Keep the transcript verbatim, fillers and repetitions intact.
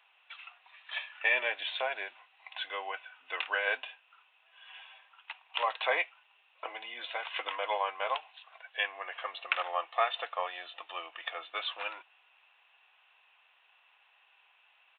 And I decided to go with the red Loctite. I'm going to use that for the metal on metal. And when it comes to metal on plastic, I'll use the blue because this one